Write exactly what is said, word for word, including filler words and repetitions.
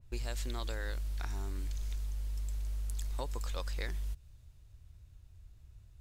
we have another um, hopper clock here.